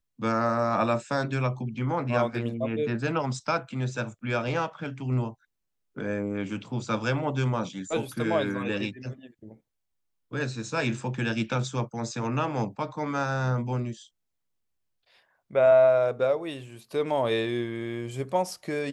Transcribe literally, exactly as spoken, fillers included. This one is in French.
Ben, à la fin de la Coupe du Monde, il y Ah, en avait deux mille vingt-deux. des énormes stades qui ne servent plus à rien après le tournoi. Et je trouve ça vraiment dommage. Il Ouais, faut justement, ils que ont été l'héritage, démolis, du coup. ouais, c'est ça, il faut que l'héritage soit pensé en amont, pas comme un bonus. Bah, bah oui, justement. Et euh, je pense qu'il